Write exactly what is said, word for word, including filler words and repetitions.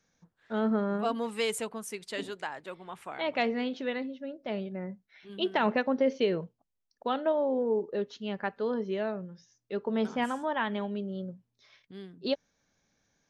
Aham. Vamos ver se eu consigo te ajudar de alguma É, que forma. às vezes a gente vê, a gente não entende, né? Então, o Uhum. que aconteceu? Quando eu tinha quatorze anos, eu comecei a Nossa. namorar, né, um menino. Hum.